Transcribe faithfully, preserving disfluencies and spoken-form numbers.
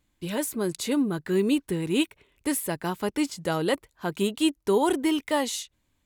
یس منٛز چھ مقٲمی تٲریخ تہٕ ثقافتٕچ دولت حقیقی طور دلکش۔